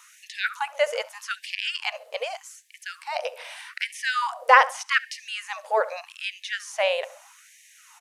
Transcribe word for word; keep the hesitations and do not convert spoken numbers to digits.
talk like this, it's, it's okay, and it is. It's okay. And so that step to me is important in just saying,